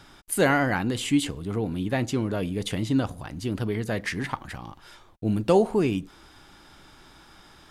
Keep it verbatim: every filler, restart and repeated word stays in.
自然而然的需求，就是我们一旦进入到一个全新的环境，特别是在职场上啊，我们都会